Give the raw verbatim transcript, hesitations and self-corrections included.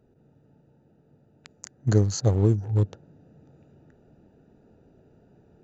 голосовой бот